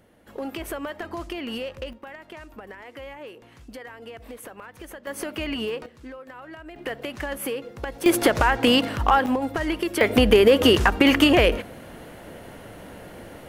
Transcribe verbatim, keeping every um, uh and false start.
उनके समर्थकों के लिए एक बड़ा कैंप बनाया गया है। जरांगे अपने समाज के सदस्यों के लिए लोनावला में प्रत्येक घर से पच्चीस चपाती और मूंगफली की चटनी देने की अपील की है।